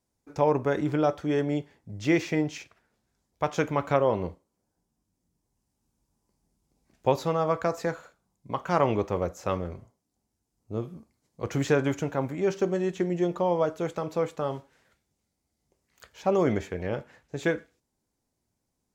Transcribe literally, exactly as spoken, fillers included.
torbę i wylatuje mi dziesięć paczek makaronu. Po co na wakacjach makaron gotować samemu? No, oczywiście ta dziewczynka mówi, jeszcze będziecie mi dziękować, coś tam, coś tam. Szanujmy się, nie? W sensie,